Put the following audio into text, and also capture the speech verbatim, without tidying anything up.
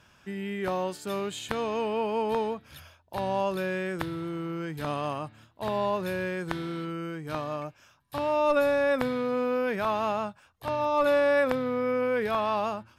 we also show. Alleluia, alleluia, alleluia, alleluia,